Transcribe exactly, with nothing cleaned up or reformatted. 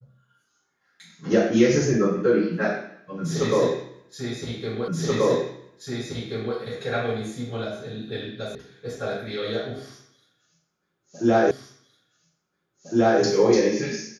Ya, y ese es el notito original, donde empezó sí, todo. Sí, sí, qué bueno. Sí, sí, sí, qué bueno. Es que era buenísimo la, el, el, la, esta, la criolla, uff. La, la de cebolla, dices.